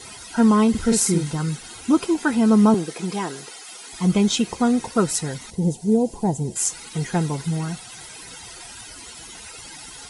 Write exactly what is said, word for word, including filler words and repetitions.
Her mind pursued them, looking for him among the condemned, and then she clung closer to his real presence and trembled more.